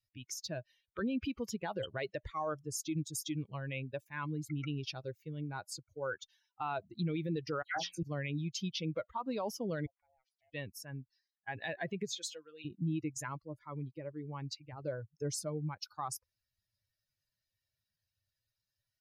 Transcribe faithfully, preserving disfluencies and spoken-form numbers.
speaks to bringing people together, right? The power of the student-to-student learning, the families meeting each other, feeling that support, uh, you know, even the directions of learning, you teaching, but probably also learning by students. And, and I think it's just a really neat example of how when you get everyone together, there's so much cross